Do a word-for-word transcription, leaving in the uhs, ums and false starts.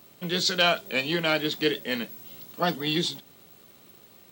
Just sit out and you and I just get it in it. Like we used to do.